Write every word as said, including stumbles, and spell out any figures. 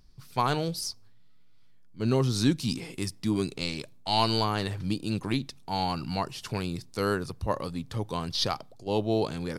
finals. Minoru Suzuki is doing a online meet and greet on March twenty-third as a part of the Tokon Shop Global, and we got